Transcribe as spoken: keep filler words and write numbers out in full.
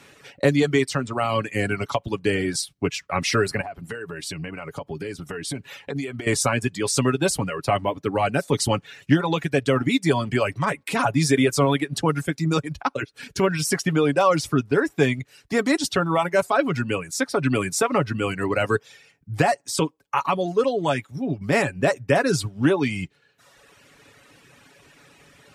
And the N B A turns around, and in a couple of days, which I'm sure is going to happen very, very soon, maybe not a couple of days, but very soon, and the N B A signs a deal similar to this one that we're talking about with the Raw Netflix one. You're going to look at that W W E deal and be like, my God, these idiots are only getting two hundred fifty million dollars, two hundred sixty million dollars for their thing. The N B A just turned around and got five hundred million dollars, six hundred million dollars, seven hundred million dollars or whatever. That So I'm a little like, ooh, man, that that is really...